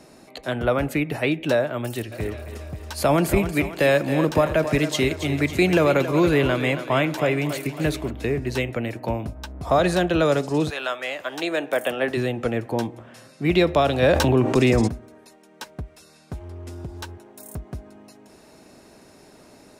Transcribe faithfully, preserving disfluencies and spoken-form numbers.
And eleven feet ஹைட்டில் அமைஞ்சிருக்கு. Seven feet வித்தை மூணு பார்ட்டாக பிரித்து இன் பிட்வீனில் வர க்ரூஸ் எல்லாமே பாயிண்ட் ஃபைவ் இன்ச் திக்னஸ் கொடுத்து டிசைன் பண்ணியிருக்கோம். ஹாரிசான்டலில் வர க்ரூஸ் எல்லாமே அன்இவன் பேட்டர்னில் டிசைன் பண்ணியிருக்கோம். வீடியோ பாருங்கள், உங்களுக்கு புரியும்.